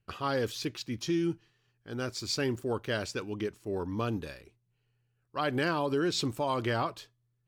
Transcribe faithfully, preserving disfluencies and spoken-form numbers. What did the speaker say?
a high of sixty-two, and that's the same forecast that we'll get for Monday. Right now, there is some fog out.